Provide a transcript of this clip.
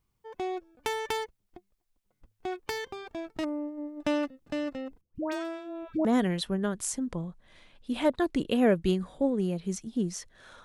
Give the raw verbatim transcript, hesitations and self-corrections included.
Manners were not simple. He had not the air of being wholly at his ease.